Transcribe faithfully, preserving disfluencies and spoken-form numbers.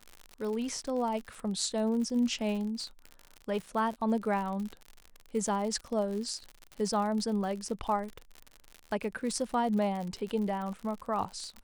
released alike from stones and chains, lay flat on the ground, his eyes closed, his arms and legs apart, like a crucified man taken down from a cross.